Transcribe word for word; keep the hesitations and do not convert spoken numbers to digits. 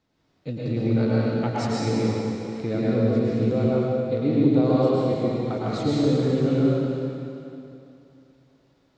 El tribunal accedió, quedando en definitiva el imputado sujeto a prisión preventiva